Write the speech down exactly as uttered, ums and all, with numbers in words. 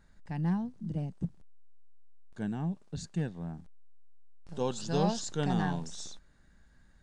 Canal dret. Canal esquerre. Tots dos canals.